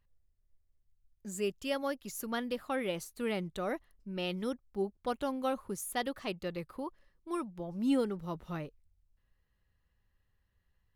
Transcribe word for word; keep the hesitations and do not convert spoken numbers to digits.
যেতিয়া মই কিছুমান দেশৰ ৰেষ্টুৰেণ্টৰ মেনুত পোক পতংগৰ সুস্বাদু খাদ্য দেখোঁ মোৰ বমি অনুভৱ হয়।